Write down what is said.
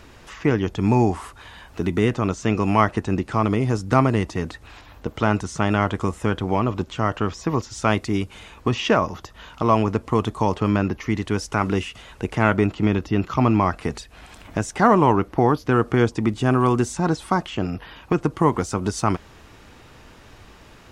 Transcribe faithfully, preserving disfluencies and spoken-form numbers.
failure to move. The debate on a single market and economy has dominated. The plan to sign Article thirty-one of the Charter of Civil Society was shelved, along with the protocol to amend the treaty to establish the Caribbean Community and Common Market. As Carol Law reports, there appears to be general dissatisfaction with the progress of the summit.